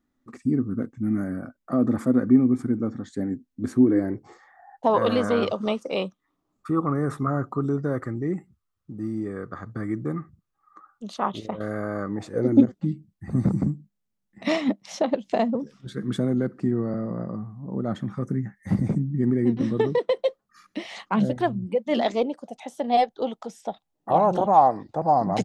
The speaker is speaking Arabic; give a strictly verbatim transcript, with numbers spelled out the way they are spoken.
كتير، بدات ان انا اقدر افرق بينه وبين فريد الأطرش يعني بسهوله يعني. طب قولي زي آه اغنية ايه؟ في اغنيه اسمها كل ده كان ليه، دي آه، بحبها جدا. مش عارفة. ومش انا اللي ابكي. مش عارفة. مش مش انا اللي ابكي و- واقول عشان خاطري. دي جميله جدا برضو. على فكرة اه بجد الأغاني كنت تحس إن هي بتقول قصة آه، يعني، طبعا طبعا.